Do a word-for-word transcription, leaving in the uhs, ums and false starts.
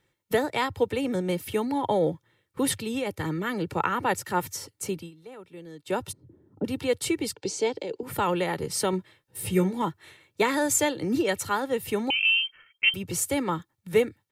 Hvad er problemet med fjumreår? Husk lige, at der er mangel på arbejdskraft til de lavtlønnede jobs, og de bliver typisk besat af ufaglærte som fjumrer. Jeg havde selv niogtredive fjumrer. Vi bestemmer, hvem